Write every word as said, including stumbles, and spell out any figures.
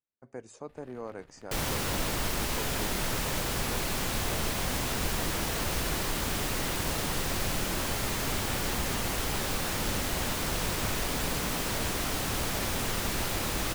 με περισσότερη όρεξη από ό,τι